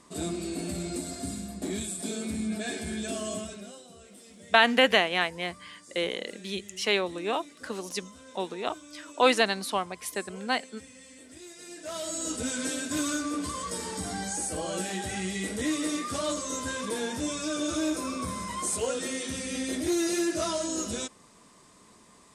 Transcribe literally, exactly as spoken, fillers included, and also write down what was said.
Bende de yani, eee, bir şey oluyor, kıvılcım oluyor. O yüzden, hani, sormak istedim. Ne n Kaldırdım, sağ elimi kaldırdım, sol elimi